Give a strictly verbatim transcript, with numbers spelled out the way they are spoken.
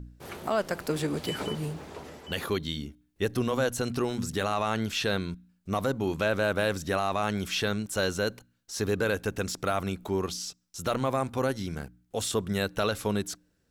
Ale tak to v životě chodí. Nechodí. Je tu nové centrum vzdělávání všem. Na webu w w w tečka vzdělávání všem tečka c z si vyberete ten správný kurz. Zdarma vám poradíme. Osobně, telefonicky.